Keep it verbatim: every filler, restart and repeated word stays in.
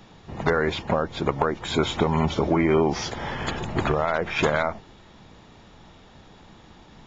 various parts of the brake systems, the wheels, the drive shaft,